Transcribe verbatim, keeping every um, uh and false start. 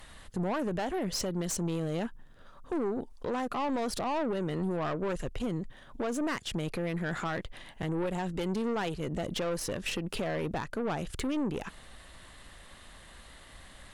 "The more the better," said Miss Amelia, who, like almost all women who are worth a pin, was a matchmaker in her heart, and would have been delighted that Joseph should carry back a wife to India.